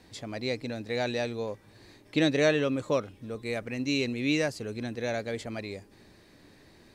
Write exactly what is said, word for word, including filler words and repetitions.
Villa María quiero entregarle algo, quiero entregarle lo mejor, lo que aprendí en mi vida, se lo quiero entregar acá a Villa María.